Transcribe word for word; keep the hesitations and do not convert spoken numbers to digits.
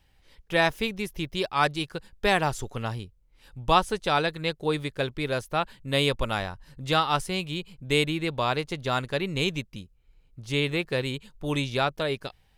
Traffic दी स्थिति अज्ज इक भैड़ा सुखना ही। बस्स चालक ने कोई विकल्पी रस्ता नेईं अपनाया जां असें गी देरी दे बारे च जानकारी नेईं दित्ती, जेह्दे करी पूरी यात्रा इक